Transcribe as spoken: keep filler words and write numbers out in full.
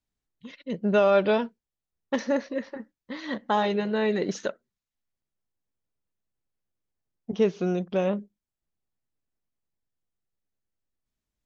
Doğru. Aynen öyle. İşte kesinlikle.